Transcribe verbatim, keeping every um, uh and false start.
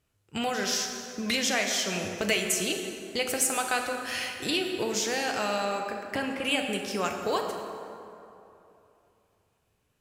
можешь к ближайшему подойти электросамокату и уже э, конкретный ку ар код